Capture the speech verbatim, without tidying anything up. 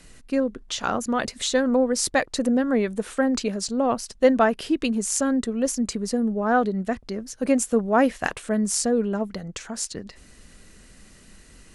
Gilbert Charles might have shown more respect to the memory of the friend he has lost than by keeping his son to listen to his own wild invectives against the wife that friend so loved and trusted.